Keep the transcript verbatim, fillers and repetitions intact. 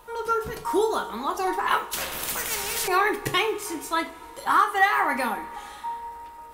Lots of orange paint. Cooler and lots of orange paint. Oh, orange paints. It's like half an hour ago.